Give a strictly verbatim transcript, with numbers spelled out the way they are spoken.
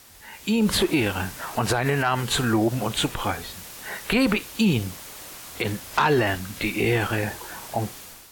ihm zu ehren und seinen Namen zu loben und zu preisen. Gebe ihm in allem die Ehre und